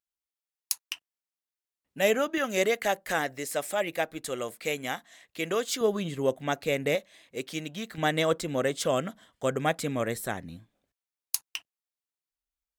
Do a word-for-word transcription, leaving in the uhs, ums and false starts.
Nairobi ong'ere kaka the Safari Capital of Kenya, kendo ochiwo winjruok makende e kind gik ma ne otimore chon kod ma timore sani.